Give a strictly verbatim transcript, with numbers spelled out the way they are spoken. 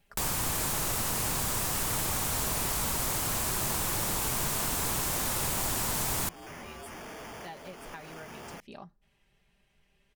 that it's how you were made to feel.